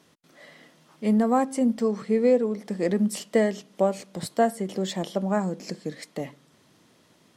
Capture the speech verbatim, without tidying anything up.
Инновацийн төв хэвээр үлдэх эрэмцэлтэй бол бусдаас илүү шалламгай хөдлөх хэрэгтэй.